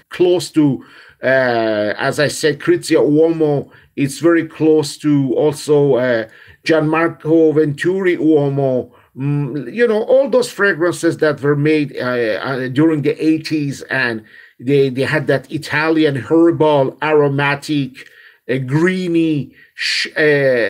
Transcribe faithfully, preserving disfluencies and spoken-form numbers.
close to, uh, as I said, Crizia Uomo. It's very close to also uh, Gianmarco Venturi Uomo. Mm, you know, all those fragrances that were made uh, uh, during the eighties, and they, they had that Italian herbal, aromatic, uh, greeny, sh uh,